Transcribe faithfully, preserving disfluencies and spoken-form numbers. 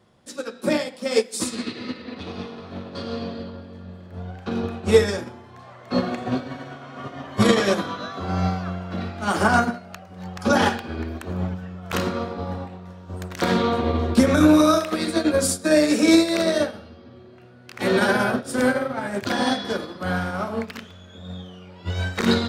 For the pancakes. Yeah. Yeah. Uh-huh. Clap. Give me one reason to stay here, and I'll turn right back around.